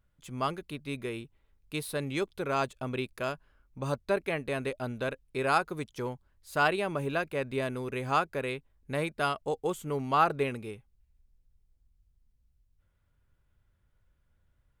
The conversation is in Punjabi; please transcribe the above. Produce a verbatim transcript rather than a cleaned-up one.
'ਚ ਮੰਗ ਕੀਤੀ ਗਈ ਕਿ ਸੰਯੁਕਤ ਰਾਜ ਅਮਰੀਕਾ ਬਹੱਤਰ ਘੰਟਿਆਂ ਦੇ ਅੰਦਰ ਇਰਾਕ ਵਿੱਚੋਂ ਸਾਰੀਆਂ ਮਹਿਲਾ ਕੈਦੀਆਂ ਨੂੰ ਰਿਹਾਅ ਕਰੇ ਨਹੀਂ ਤਾਂ ਉਹ ਉਸ ਨੂੰ ਮਾਰ ਦੇਣਗੇ।